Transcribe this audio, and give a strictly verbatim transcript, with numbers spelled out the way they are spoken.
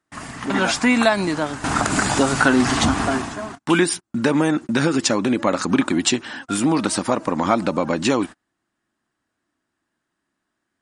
لښتې لاندې دغه دغه کړی دي چې پولیس د مین د هغه چاودنې په اړه خبرې کوي چې زموږ د سفر پر مهال د بابا جاو